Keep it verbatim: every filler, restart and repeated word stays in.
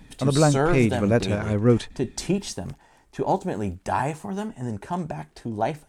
On a blank page of a letter I wrote, to teach them, to ultimately die for them, and then come back to life